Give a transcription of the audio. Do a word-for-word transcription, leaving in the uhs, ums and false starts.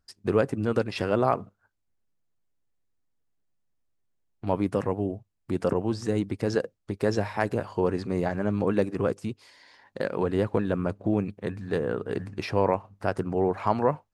دلوقتي بنقدر نشغلها على. هما بيدربوه بيدربوه ازاي؟ بكذا بكذا حاجة خوارزمية. يعني انا لما اقول لك دلوقتي، آه، وليكن لما يكون ال- الإشارة بتاعت المرور حمراء،